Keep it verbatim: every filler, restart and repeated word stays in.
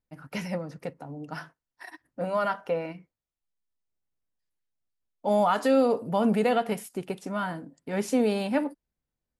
갖게 되면 좋겠다, 뭔가. 응원할게. 어, 아주 먼 미래가 될 수도 있겠지만, 열심히 해볼게.